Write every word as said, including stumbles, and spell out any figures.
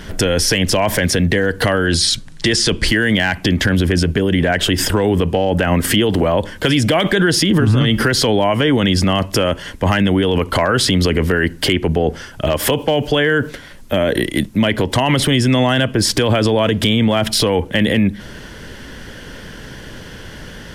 the Saints offense and Derek Carr's disappearing act in terms of his ability to actually throw the ball downfield well, because he's got good receivers. Mm-hmm. I mean, Chris Olave, when he's not uh, behind the wheel of a car, seems like a very capable uh, football player. Uh, it, Michael Thomas, when he's in the lineup, is still has a lot of game left. So and and